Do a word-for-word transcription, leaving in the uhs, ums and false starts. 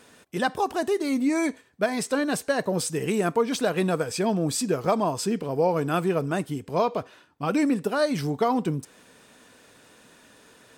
Et la propreté des lieux, ben c'est un aspect à considérer, hein? Pas juste la rénovation, mais aussi de ramasser pour avoir un environnement qui est propre. En deux mille treize, je vous compte une...